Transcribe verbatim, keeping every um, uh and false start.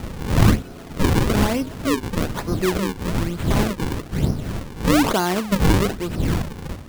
Inside the baby is inside. Inside the baby is